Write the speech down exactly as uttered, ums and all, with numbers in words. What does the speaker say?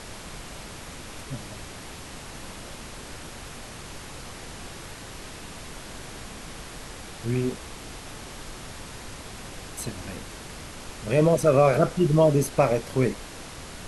Oui, c'est vrai. Vraiment, ça va rapidement disparaître, oui.